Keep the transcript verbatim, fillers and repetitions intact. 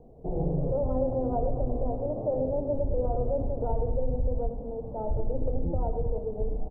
तो हमारे घर वाले समझा के चलने के लिए तैयार हो गए, उनकी गाड़ी से नीचे बस में स्टार्ट हो गई, पुलिस तो आगे चली गई।